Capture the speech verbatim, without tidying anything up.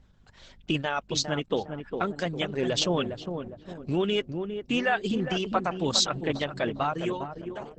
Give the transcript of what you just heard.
Tinapos na nito ang kanyang relasyon. Ngunit tila hindi patapos ang kanyang kalbaryo